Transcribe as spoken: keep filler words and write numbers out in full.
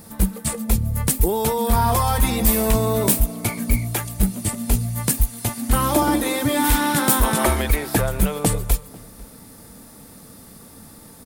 Oh, I want you. I want him.